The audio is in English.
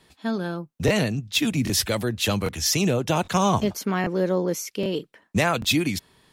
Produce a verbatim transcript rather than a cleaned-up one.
Hello. Then Judy discovered Chumba Casino dot com. It's my little escape. Now Judy's